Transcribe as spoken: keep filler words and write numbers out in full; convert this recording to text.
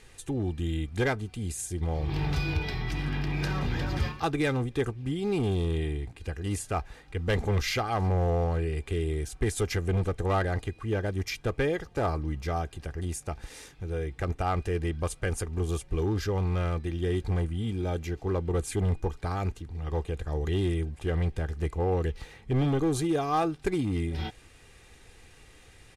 studi, graditissimo Adriano Viterbini, chitarrista che ben conosciamo e che spesso ci è venuto a trovare anche qui a Radio Città Aperta. Lui già chitarrista, eh, cantante dei Bud Spencer Blues Explosion, degli Hate My Village, collaborazioni importanti con Rocky Traoré, ultimamente Art Decore e numerosi altri.